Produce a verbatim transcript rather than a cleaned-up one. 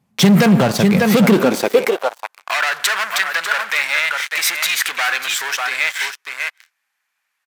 چنتن کر سکیں، فکر کر سکیں۔ اور جب ہم چنتن کرتے ہیں، کسی چیز کے بارے میں سوچتے ہیں